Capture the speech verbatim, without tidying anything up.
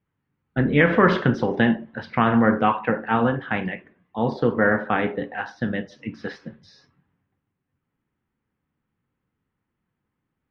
An Air Force consultant, astronomer Doctor Allen Hynek, also verified the estimate's existence.